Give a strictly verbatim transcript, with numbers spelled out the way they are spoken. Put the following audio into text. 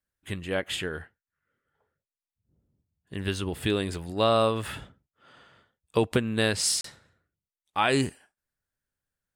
conjecture. Invisible feelings of love, openness. I